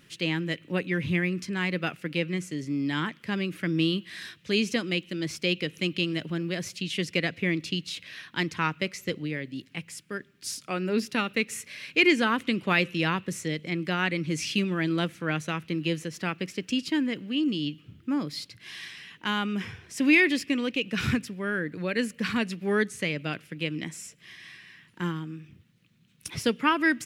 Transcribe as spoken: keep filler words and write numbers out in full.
Understand that what you're hearing tonight about forgiveness is not coming from me. Please don't make the mistake of thinking that when we as teachers get up here and teach on topics that we are the experts on those topics. It is often quite the opposite, and God in his humor and love for us often gives us topics to teach on that we need most. Um, so we are just going to look at God's word. What does God's word say about forgiveness? Um, so Proverbs